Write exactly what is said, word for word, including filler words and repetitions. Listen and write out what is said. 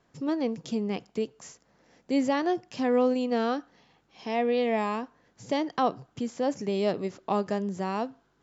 and kinetics designer Carolina Herrera sent out pieces layered with organza